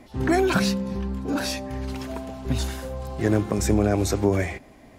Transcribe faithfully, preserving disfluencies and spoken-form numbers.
Relax. Relax. Yan ang pangsimula mo sa buhay.